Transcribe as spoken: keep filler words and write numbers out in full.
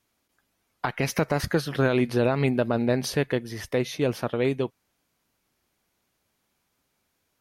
Aquesta tasca es realitzarà amb independència que existeixi el servei d'ocupació.